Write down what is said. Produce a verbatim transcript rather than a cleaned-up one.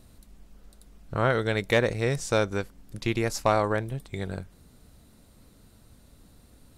Alright, we're going to get it here. So the D D S file rendered, you're going to